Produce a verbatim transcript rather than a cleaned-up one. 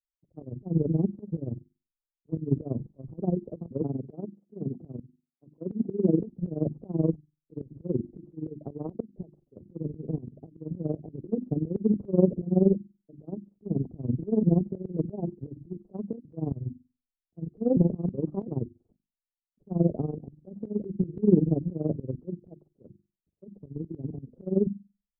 So, from the national grid, when we go for highlights of our dog skin tone, according to the latest hairstyles, it is great to create a lot of texture within the end of your hair, and it makes amazing curls and hair. The dark skin tone will naturally look best with deep chocolate brown and curable ombre highlights. Try it on, especially if you do have hair with a good texture. Thick or medium and curly,